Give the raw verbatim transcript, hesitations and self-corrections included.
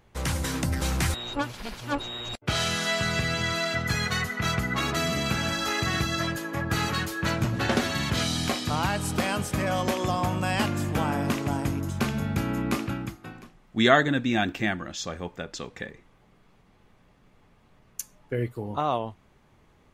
I'd stand still alone at twilight. We are going to be on camera, so I hope that's okay. Very cool. Oh.